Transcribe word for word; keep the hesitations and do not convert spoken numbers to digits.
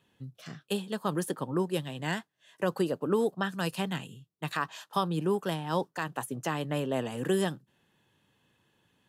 ค่ะเอ๊ะแล้วความรู้สึกของลูกยังไงนะเราคุยกับลูกมากน้อยแค่ไหนนะคะพอมีลูกแล้วการตัดสินใจในหลายๆเรื่อง